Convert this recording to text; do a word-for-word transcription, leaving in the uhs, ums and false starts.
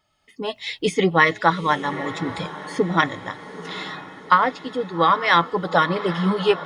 में इस रिवायत का हवाला मौजूद है। सुभान अल्लाह। आज की जो दुआ मैं आपको बताने लगी हूँ ये